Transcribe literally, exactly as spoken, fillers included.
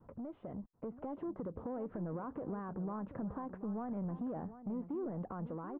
mission is scheduled to deploy from the Rocket Lab Launch Complex one in Mahia, New Zealand on July